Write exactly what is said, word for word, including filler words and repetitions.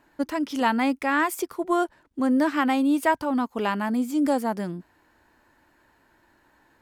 थांखि लानाय गासिखौबो मोन्नो हानायनि जाथावनाखौ लानानै जिंगा जादों।